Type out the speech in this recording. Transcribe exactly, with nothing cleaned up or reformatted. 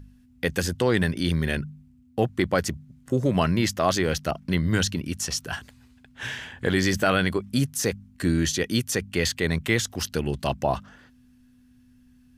että se toinen ihminen oppii paitsi puhumaan niistä asioista, niin myöskin itsestään. Eli siis tällainen niin kuin itsekkyys ja itsekeskeinen keskustelutapa